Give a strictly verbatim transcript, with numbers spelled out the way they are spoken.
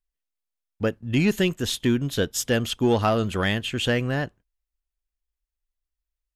But do you think the students at STEM School Highlands Ranch are saying that?